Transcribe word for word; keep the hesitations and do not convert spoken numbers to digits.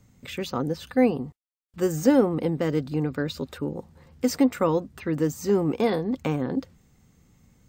pictures on the screen. The Zoom embedded universal tool is controlled through the Zoom In and